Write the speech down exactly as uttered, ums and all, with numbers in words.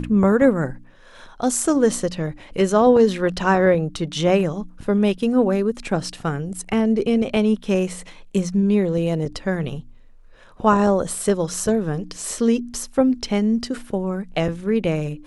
murderer. A solicitor is always retiring to jail for making away with trust funds and in any case is merely an attorney, while a civil servant sleeps from ten to four every day